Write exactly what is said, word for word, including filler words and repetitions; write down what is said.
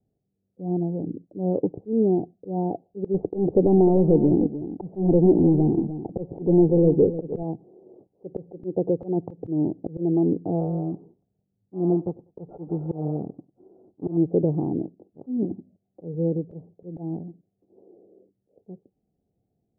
já nevím, upřímně, já když jsem třeba málo hodin a jsem hrozně unavená a pak přijde mezi lidi, tak já se postupně tak jako nakopnu a že nemám, uh, nemám pak pocit, že mám něco dohánět. Takže jedu prostě dál.